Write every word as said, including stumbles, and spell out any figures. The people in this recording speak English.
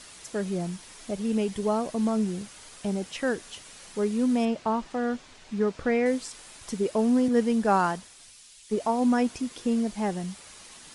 for him, that he may dwell among you in a church where you may offer your prayers to the only living God, the Almighty King of heaven.